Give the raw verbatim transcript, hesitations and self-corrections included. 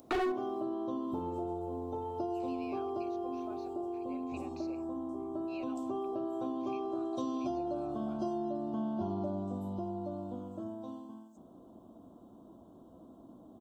Fideo és us fa ser confident financer i en el futur amb firma autoritzada del banc.